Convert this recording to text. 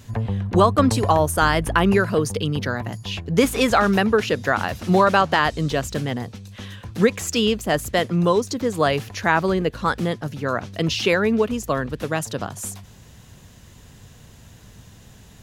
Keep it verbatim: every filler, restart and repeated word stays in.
Welcome to All Sides. I'm your host, Amy Juravich. This is our membership drive. More about that in just a minute. Rick Steves has spent most of his life traveling the continent of Europe and sharing what he's learned with the rest of us.